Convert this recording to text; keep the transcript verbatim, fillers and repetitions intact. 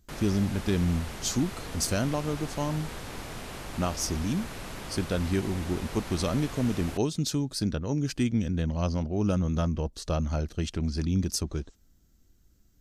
Wir sind mit dem Zug ins Ferienlager gefahren, nach Selim, sind dann hier irgendwo in Cottbus angekommen mit dem großen Zug, sind dann umgestiegen in den Rasen und Roland und dann dort dann halt Richtung Selim gezuckelt.